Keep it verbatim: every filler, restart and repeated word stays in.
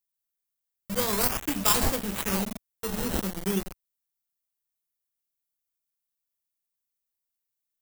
The rusty bicycle chain produced from these